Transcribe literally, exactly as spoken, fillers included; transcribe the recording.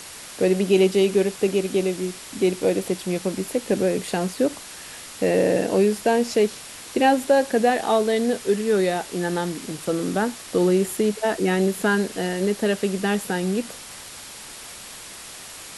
Böyle bir geleceği görüp de geri gelebil gelip öyle seçim yapabilsek de böyle bir şans yok. Ee, o yüzden şey biraz da kader ağlarını örüyor ya inanan bir insanım ben. Dolayısıyla yani sen e, ne tarafa gidersen git